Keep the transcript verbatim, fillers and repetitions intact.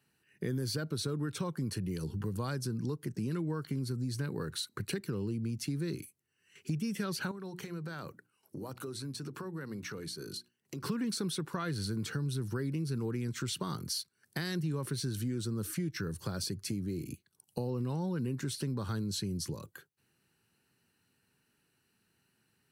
In this episode, we're talking to Neil, who provides a look at the inner workings of these networks, particularly MeTV. He details how it all came about, what goes into the programming choices, including some surprises in terms of ratings and audience response, and he offers his views on the future of classic T V. All in all, an interesting behind-the-scenes look.